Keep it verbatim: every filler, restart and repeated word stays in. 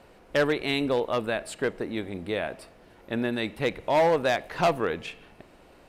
every angle of that script that you can get. And then they take all of that coverage